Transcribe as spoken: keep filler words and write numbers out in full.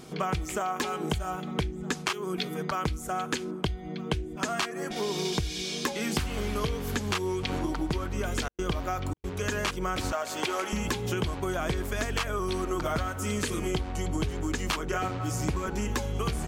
Bamisa, Bamisa, you live Bamisa. I remove this thing no food. Go body as I waka kukere ki ma ṣàṣeyọrí. Ṣé mo boya e fele o no guarantee so me jubo jubo ju for their busy body. No